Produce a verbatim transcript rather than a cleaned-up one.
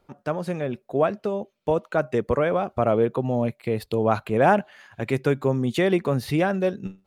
Estamos en el cuarto podcast de prueba para ver cómo es que esto va a quedar. Aquí estoy con Michelle y con Ciander.